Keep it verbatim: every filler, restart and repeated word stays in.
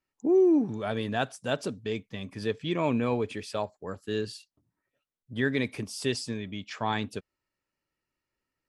Ooh, I mean, that's, that's a big thing. Cause if you don't know what your self-worth is, you're going to consistently be trying to